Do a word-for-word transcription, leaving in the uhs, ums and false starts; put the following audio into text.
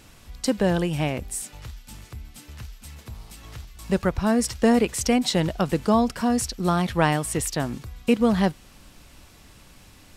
to Burleigh Heads. The proposed third extension of the Gold Coast Light Rail system. It will have